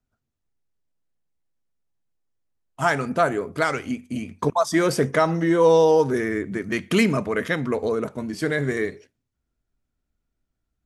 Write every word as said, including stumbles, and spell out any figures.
Ah, en Ontario, claro. ¿Y, y cómo ha sido ese cambio de, de- de clima, por ejemplo, o de las condiciones de...